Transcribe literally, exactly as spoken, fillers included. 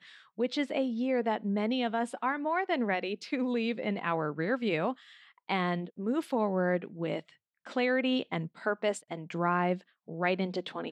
which is a year that many of us are more than ready to leave in our rear view and move forward with clarity and purpose and drive right into twenty